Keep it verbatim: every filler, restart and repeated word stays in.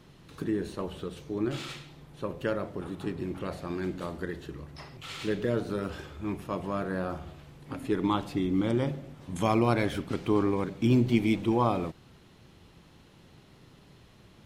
scrie sau să spune, sau chiar a poziției din clasament a grecilor. Pledează în favoarea afirmației mele, valoarea jucătorilor individuală.